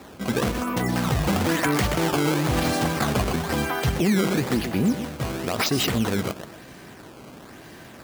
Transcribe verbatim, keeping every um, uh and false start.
Unhöflich wie ich bin, lasse ich andere über.